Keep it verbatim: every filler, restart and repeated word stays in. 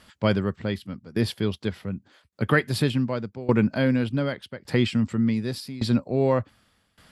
by the replacement, but this feels different. A great decision by the board and owners. No expectation from me this season or